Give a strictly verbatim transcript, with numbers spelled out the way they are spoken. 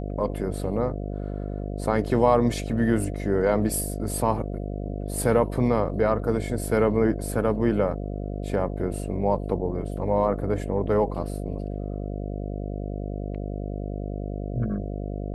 atıyor sana. Sanki varmış gibi gözüküyor. Yani biz sah serapına, bir arkadaşın serabı, serabıyla şey yapıyorsun, muhatap oluyorsun. Ama arkadaşın orada yok aslında.